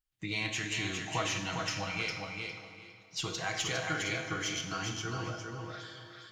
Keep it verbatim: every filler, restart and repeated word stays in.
the answer to question number twenty-eight. So it's Acts chapter eight, verses nine through eleven.